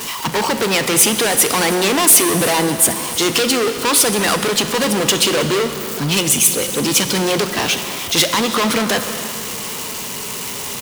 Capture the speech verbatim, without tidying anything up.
pochopenia tej situácie, ona nemá silu brániť sa. Že keď ju posadíme oproti, povedz mu, čo ti robil, to neexistuje. To dieťa to nedokáže. Čiže ani konfrontácia